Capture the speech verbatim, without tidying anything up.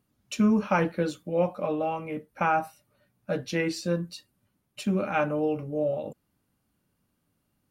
Two hikers walk along a path adjacent to an old wall.